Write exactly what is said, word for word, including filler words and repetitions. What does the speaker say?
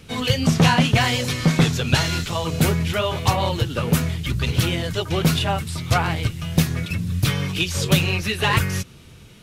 In skies, lives a man called Woodrow all alone. You can hear the woodchops cry. He swings his axe